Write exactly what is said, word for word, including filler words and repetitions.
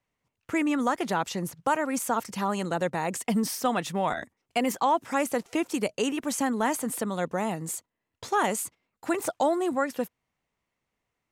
premium luggage options, buttery soft Italian leather bags, and so much more. And is all priced at fifty to eighty percent less than similar brands. Plus, Quince only works with